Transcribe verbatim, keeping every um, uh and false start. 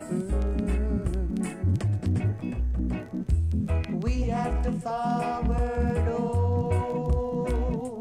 We have to forward.